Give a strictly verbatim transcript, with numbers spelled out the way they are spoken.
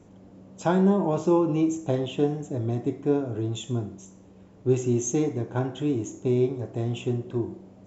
China also needs pensions and medical arrangements which he said the country is paying attention to